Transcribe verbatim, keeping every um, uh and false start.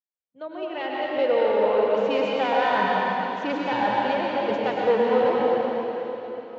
No muy grande, pero sí está sí está bien, está cómodo.